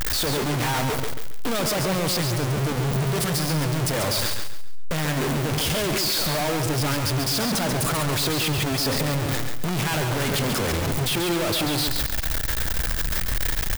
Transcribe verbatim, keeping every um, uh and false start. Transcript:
so that we have, you know, it's like one of those things, the, the, the differences in the details. And the cakes are always designed to be some type of conversation piece, and we had a great cake lady. And she really was. She was